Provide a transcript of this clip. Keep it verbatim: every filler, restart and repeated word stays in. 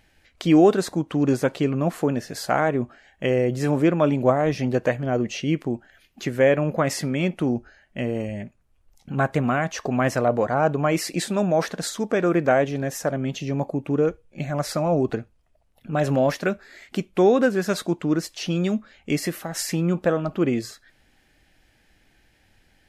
que outras culturas aquilo não foi necessário, é, desenvolveram uma linguagem de determinado tipo, tiveram um conhecimento é, matemático mais elaborado, mas isso não mostra superioridade necessariamente de uma cultura em relação à outra. Mas mostra que todas essas culturas tinham esse fascínio pela natureza.